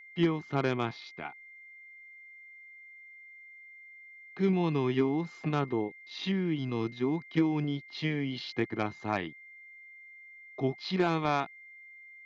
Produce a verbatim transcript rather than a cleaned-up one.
表されました。雲の様子など周囲の状況に注意してください。こちらは